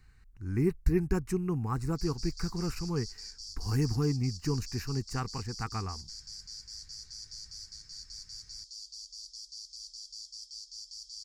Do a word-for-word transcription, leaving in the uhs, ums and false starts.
Late ট্রেনটার জন্য মাঝরাতে অপেক্ষা করার সময় ভয়ে ভয়ে নির্জন স্টেশনের চারপাশে তাকালাম।